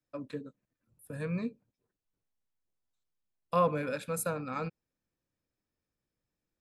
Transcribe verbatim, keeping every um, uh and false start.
او كده. فاهمني؟ اه، ما يبقاش مثلا